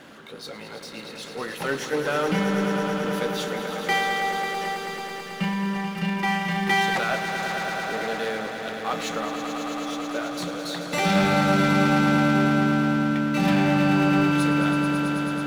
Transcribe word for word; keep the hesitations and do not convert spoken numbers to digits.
Because, I mean, that's the easiest. Or your third string down, and your fifth string down. So that, we're going to do an upstrop, like that, so it's...